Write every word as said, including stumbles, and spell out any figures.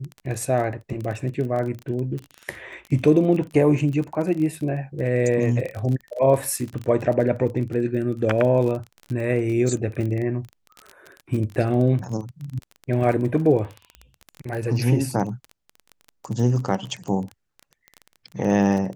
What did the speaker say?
essa área, tem bastante vaga e tudo. E todo mundo quer hoje em dia por causa disso, né? Sim. É, home office, tu pode trabalhar para outra empresa ganhando dólar, né? Euro, dependendo. Então, Uhum. é uma área muito boa, mas é Inclusive, difícil. cara, inclusive, cara, tipo, é,